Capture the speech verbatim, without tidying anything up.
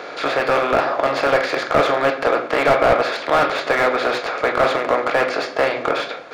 otsuseid olla, on selleks siis kasum ettevõtte igapäevasest majandustegevusest või kasum konkreetsest tehingust.